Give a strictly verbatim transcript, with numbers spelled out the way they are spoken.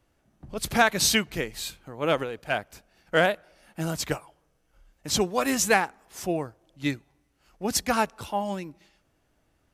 Let's pack a suitcase or whatever they packed, all right? And let's go. And so what is that for you? What's God calling